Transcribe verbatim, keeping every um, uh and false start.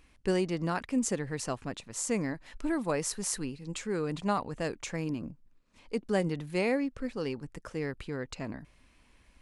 Billy did not consider herself much of a singer, but her voice was sweet and true and not without training. It blended very prettily with the clear, pure tenor.